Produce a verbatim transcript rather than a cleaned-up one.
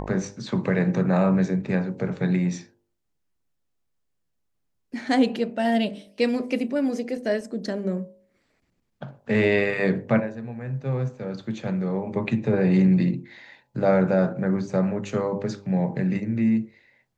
Pues súper entonado, me sentía súper feliz. Ay, qué padre. ¿Qué, mu- qué tipo de música estás escuchando? Eh, para ese momento estaba escuchando un poquito de indie. La verdad, me gusta mucho pues como el indie.